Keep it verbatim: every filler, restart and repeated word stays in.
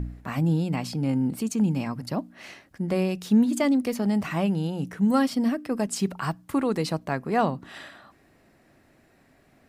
많이 나시는 시즌이네요. 그죠? 근데 김희자님께서는 다행히 근무하시는 학교가 집 앞으로 되셨다고요.